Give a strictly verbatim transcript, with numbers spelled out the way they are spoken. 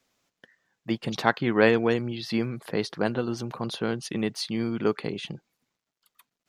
The Kentucky Railway Museum faced vandalism concerns in its new location.